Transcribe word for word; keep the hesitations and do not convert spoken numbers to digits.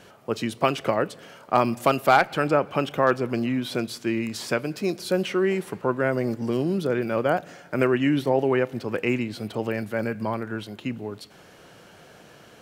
Let's use punch cards. Um, fun fact, turns out punch cards have been used since the seventeenth century for programming looms. I didn't know that. And they were used all the way up until the eighties, until they invented monitors and keyboards.